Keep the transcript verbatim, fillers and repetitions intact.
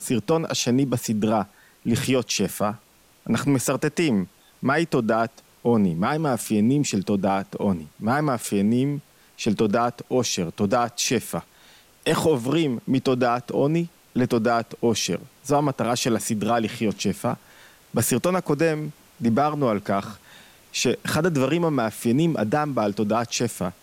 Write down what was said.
סרטון השני בסדרה לחיות שפע, אנחנו מסרטטים מהי תודעת עוני, מהם מאפיינים של תודעת עוני, מהם מאפיינים של תודעת עושר, תודעת שפע, איך עוברים מתודעת עוני לתודעת עושר. זו המטרה של הסדרה לחיות שפע. בסרטון הקודם דיברנו על כך שאחד הדברים המאפיינים אדם בעל תודעת שפע